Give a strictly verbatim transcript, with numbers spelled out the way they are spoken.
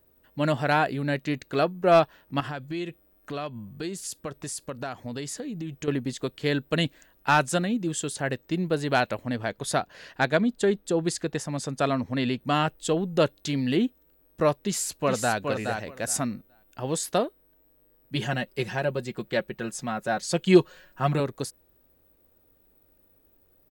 मनोहरा United club र Mahavir club बीच प्रतिस्पर्धा हुँदैछ। यी दुई टोली बीचको खेल पनि आज नै दिउँसो साढे तीन बजेबाट हुने भएको छ। आगामी चैत चौबिस गतेसम्म सञ्चालन हुने लिगमा चौध टिमले प्रतिस्पर्धा गरिरहेका छन्। हवस् त बिहान एघार बजेको क्यापिटल समाचार सकियो। हाम्रो